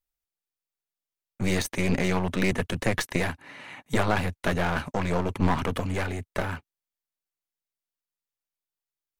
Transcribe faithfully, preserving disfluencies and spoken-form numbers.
Viestiin ei ollut liitetty tekstiä ja lähettäjää oli ollut mahdoton jäljittää.